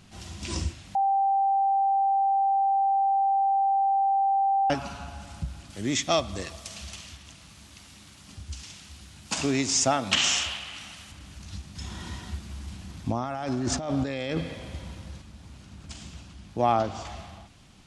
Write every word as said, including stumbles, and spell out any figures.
Rishabdev to his sons. Maharaj Rishabdev was